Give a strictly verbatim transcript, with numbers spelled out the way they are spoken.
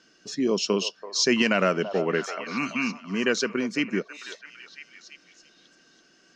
ociosos se llenará de pobreza. Mm-hmm. Mira ese principio.